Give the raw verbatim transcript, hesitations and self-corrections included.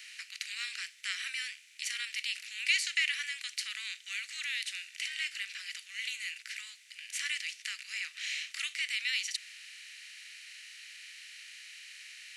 자꾸 도망갔다 하면 이 사람들이 공개 수배를 하는 것처럼 얼굴을 좀 텔레그램 방에다 올리는 그런 사례도 있다고 해요. 그렇게 되면 이제